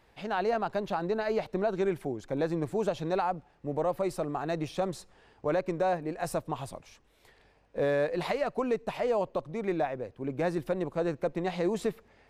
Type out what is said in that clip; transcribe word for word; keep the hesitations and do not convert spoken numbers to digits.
رايحين عليها ما كانش عندنا اي احتمالات غير الفوز، كان لازم نفوز عشان نلعب مباراه فيصل مع نادي الشمس، ولكن ده للاسف ما حصلش. أه الحقيقه كل التحيه والتقدير للاعبات وللجهاز الفني بقياده الكابتن يحيى يوسف